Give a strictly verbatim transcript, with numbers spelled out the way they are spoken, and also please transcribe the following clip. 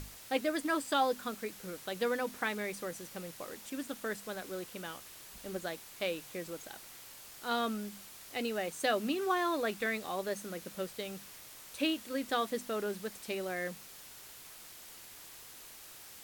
Like, there was no solid concrete proof. Like, there were no primary sources coming forward. She was the first one that really came out and was like, hey, here's what's up. Um, anyway, so, meanwhile, like, during all this and, like, the posting, Tate deletes all of his photos with Taylor.